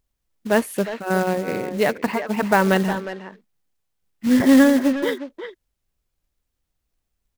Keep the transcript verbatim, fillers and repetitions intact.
بس ف دي اكتر حاجة بحب اعملها.